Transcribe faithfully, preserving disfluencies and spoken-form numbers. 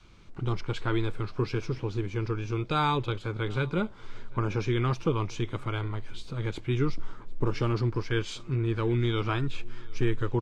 doncs que es acabin de fer uns processos, les divisions horitzontals, etcètera, etcètera. Quan això sigui nostre, doncs sí que farem aquests, aquests pisos, però això no és un procés ni d'un ni dos anys, o sigui que